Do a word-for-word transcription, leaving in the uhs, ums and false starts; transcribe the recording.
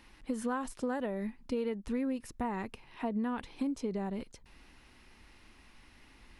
His last letter, dated three weeks back, had not hinted at it.